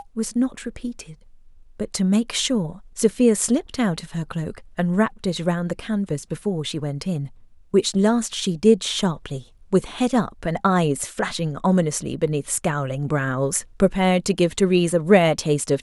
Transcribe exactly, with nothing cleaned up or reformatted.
was not repeated. But to make sure, Sophia slipped out of her cloak and wrapped it around the canvas before she went in, which last she did sharply, with head up and eyes flashing ominously beneath scowling brows, prepared to give Therese a rare taste of